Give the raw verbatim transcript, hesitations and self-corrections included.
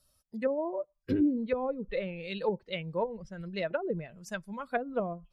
Ja, jag har gjort en, eller åkt en gång och sen blev det aldrig mer. Och sen får man själv dra